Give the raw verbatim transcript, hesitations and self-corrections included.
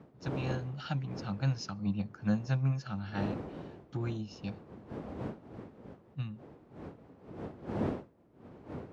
这边旱冰场更少一点，可能真冰场还多一些。嗯。